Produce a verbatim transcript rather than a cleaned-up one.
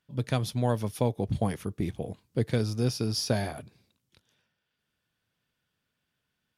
becomes more of a focal point for people, because this is sad.